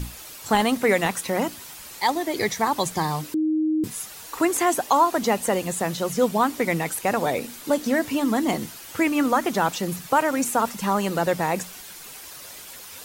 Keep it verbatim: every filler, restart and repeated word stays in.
Planning for your next trip? Elevate your travel style. Quince has all the jet-setting essentials you'll want for your next getaway, like European linen, premium luggage options, buttery soft Italian leather bags,